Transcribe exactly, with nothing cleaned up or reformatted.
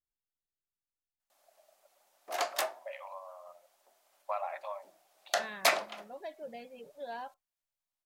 Qua lại thôi. À, lúc cái chủ đề gì cũng được.